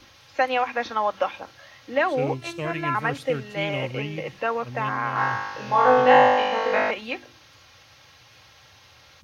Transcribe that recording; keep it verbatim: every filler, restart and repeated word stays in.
ثانيه واحده عشان اوضح لك. لو عملت الدواء بتاع المرض ده تبقى فقير